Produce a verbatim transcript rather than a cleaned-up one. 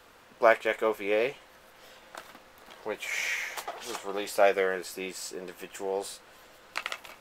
Blackjack O V A, which was released either as these individuals